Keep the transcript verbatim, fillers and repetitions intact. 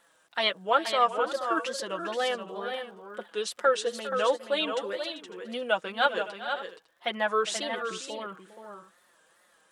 I at once offered to purchase it of the landlord, but this person made no claim to it, knew nothing of it, had never seen it before.